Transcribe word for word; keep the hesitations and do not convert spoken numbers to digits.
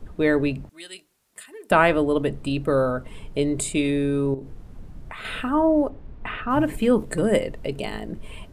where we really kind of dive a little bit deeper into how how to feel good again.